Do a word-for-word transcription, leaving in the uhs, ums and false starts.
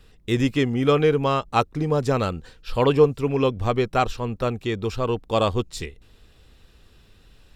এদিকে মিলনের মা আকলিমা জানান, ষড়যন্ত্রমূলকভাবে তার সন্তানকে দোষারোপ করা হচ্ছে